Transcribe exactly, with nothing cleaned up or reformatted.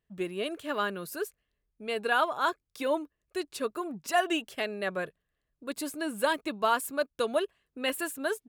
بِریانی کھیوان اوسُس، مےٚ درٛاو اکھ کیوٚم تہٕ چھوٚکُم جلدی کھٮ۪ن نیبر۔ بہٕ چھُس نہٕ زانٛہہ تہ باسمت توٚمُل میسس منٛز